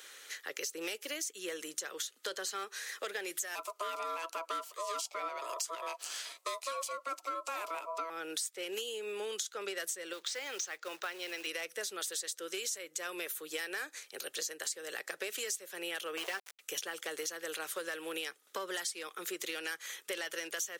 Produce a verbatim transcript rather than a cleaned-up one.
aquest dimecres i el dijous. Tot això organitzat doncs tenim uns convidats de luxe, ens acompanyen en directe als nostres estudis Jaume Fullana, en representació de la C A P E F, i Estefania Rovira, que és l'alcaldessa del Ràfol d'Almúnia, població anfitriona de la trenta-set.